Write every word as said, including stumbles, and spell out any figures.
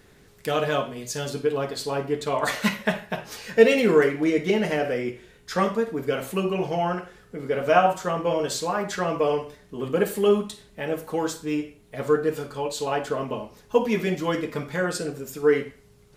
God help me, it sounds a bit like a slide guitar. At any rate, we again have a trumpet, we've got a flugelhorn, we've got a valve trombone, a slide trombone, a little bit of flute, and of course the ever difficult slide trombone. Hope you've enjoyed the comparison of the three.